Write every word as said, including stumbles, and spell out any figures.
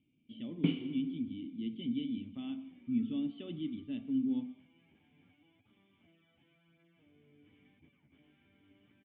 小组头名晋级，也间接引发女双消极比赛风波。